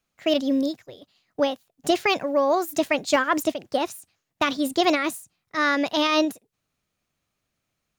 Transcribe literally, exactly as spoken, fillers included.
created uniquely with different roles, different jobs, different gifts that he's given us. Um, and